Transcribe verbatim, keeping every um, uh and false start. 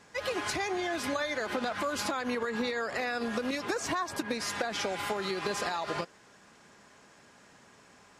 Ten years later from that first time you were here, and the mu- this has to be special for you, this album.